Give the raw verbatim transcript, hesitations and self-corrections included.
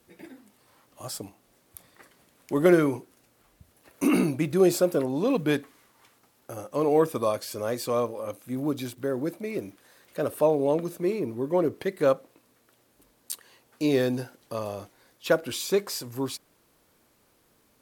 Awesome. We're going to be doing something a little bit uh, unorthodox tonight, so I'll, if you would just bear with me and kind of follow along with me, and we're going to pick up in uh, chapter six, verse